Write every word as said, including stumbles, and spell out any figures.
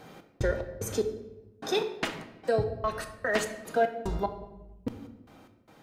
Keep, keep. So walk first. Let's go.